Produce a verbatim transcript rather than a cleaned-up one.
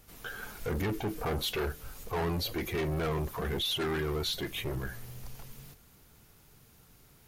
A gifted punster, Owens became known for his surrealistic humor.